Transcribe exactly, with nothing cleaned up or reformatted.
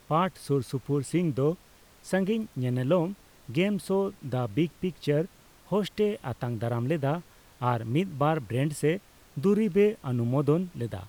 ᱯᱟᱴᱷ ᱥᱩᱨᱥᱩᱯᱩᱨ ᱥᱤᱝ ᱫᱚ ᱥᱟᱸᱜᱤᱧ ᱧᱮᱱᱮᱞᱚᱢ ᱜᱮᱢ ᱥᱳ ᱫᱟ ᱵᱤᱜᱽ ᱯᱤᱠᱪᱟᱨ ᱦᱳᱥᱴ ᱮ ᱟᱛᱟᱝ ᱫᱟᱨᱟᱢ ᱞᱮᱫᱟ ᱟᱨ ᱢᱤᱫ ᱵᱟᱨ ᱵᱨᱮᱱᱰ ᱥᱮ ᱫᱩᱨᱤᱵᱽ ᱮ ᱚᱱᱩᱢᱳᱫᱚᱱ ᱞᱮᱫᱟ ᱾